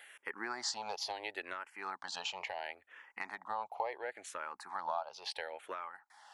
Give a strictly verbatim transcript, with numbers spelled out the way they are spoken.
It really seemed that Sonia did not feel her position trying, and had grown quite reconciled to her lot as a sterile flower.